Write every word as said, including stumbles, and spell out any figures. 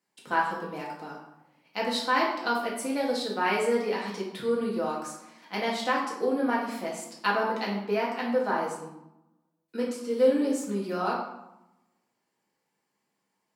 Sprache bemerkbar. Er beschreibt auf erzählerische Weise die Architektur New Yorks, einer Stadt ohne Manifest, aber mit einem Berg an Beweisen. Mit Delirious New York